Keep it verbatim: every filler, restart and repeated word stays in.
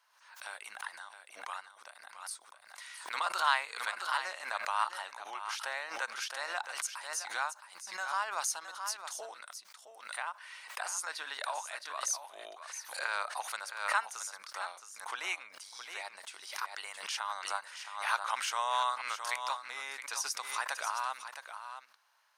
äh, in einer U-Bahn oder in einem Zug. Nummer drei. Wenn alle in der Bar Alkohol bestellen, dann bestelle als einziger Mineralwasser mit Zitrone. Ja, das ist natürlich auch etwas, wo, äh, auch wenn das Bekannte sind oder Kollegen, die werden natürlich ablehnend schauen und sagen, ja komm schon, trink doch mit, das ist doch Freitagabend.